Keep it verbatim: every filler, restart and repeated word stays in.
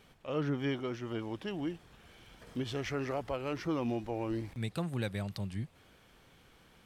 Ah, je vais, je vais voter, oui. Mais ça ne changera pas grand-chose dans mon permis. Mais quand vous l'avez entendu ?